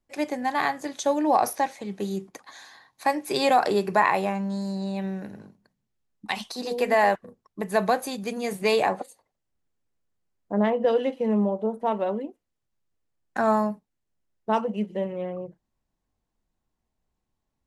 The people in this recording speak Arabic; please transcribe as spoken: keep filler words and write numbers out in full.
فكرة ان انا انزل شغل واثر في البيت. فانت ايه رأيك بقى يعني؟ احكي لي كده، بتظبطي الدنيا ازاي او؟ انا عايزه اقول لك ان الموضوع صعب قوي. اه. صعب جدا يعني.